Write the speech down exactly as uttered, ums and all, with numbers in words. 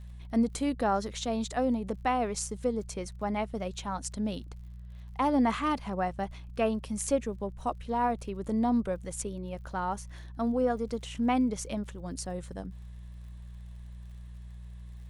and the two girls exchanged only the barest civilities whenever they chanced to meet. Eleanor had, however, gained considerable popularity with a number of the senior class and wielded a tremendous influence over them.